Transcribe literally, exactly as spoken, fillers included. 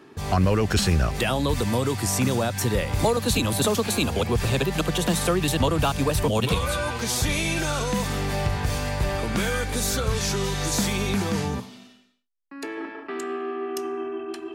on Moto Casino. Download the Moto Casino app today. Moto Casino is a social casino. Void where prohibited. No purchase necessary. Visit moto dot U S for more details. Moto Casino, America's social casino.